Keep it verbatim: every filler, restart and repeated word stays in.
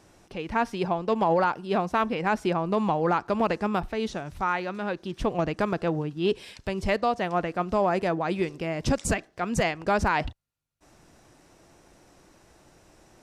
其他事項都冇啦，二項三其他事項都冇啦。咁我哋今日非常快咁樣去結束我哋今日嘅會議，並且多謝我哋咁多位嘅委員嘅出席，感謝，唔該晒。